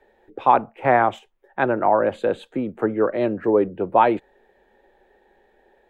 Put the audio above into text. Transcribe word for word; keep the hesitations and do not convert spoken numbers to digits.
podcast, and an R S S feed for your Android device.